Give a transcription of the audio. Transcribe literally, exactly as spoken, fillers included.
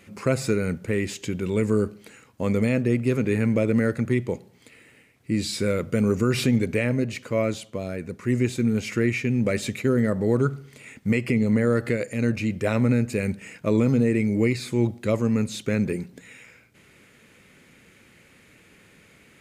unprecedented pace to deliver on the mandate given to him by the American people. He's uh, been reversing the damage caused by the previous administration by securing our border, making America energy dominant, and eliminating wasteful government spending.